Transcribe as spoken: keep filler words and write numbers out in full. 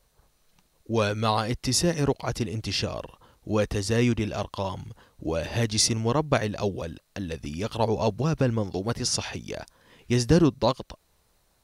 ومع اتساع رقعة الانتشار وتزايد الأرقام وهاجس المربع الأول الذي يقرع أبواب المنظومة الصحية، يزداد الضغط